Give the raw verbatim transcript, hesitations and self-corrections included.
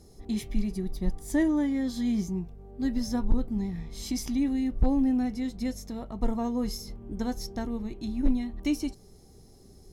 И впереди у тебя целая жизнь. Но беззаботное, счастливое и полное надежд детство оборвалось двадцать второго июня тысяча